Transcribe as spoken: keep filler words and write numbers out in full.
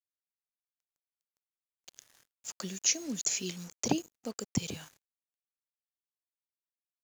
включи мультфильм три богатыря